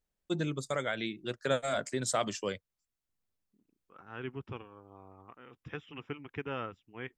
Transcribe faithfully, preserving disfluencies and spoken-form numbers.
ده اللي بتفرج عليه، غير كده هتلاقيني صعب شويه. هاري بوتر آه، تحس انه فيلم كده اسمه ايه،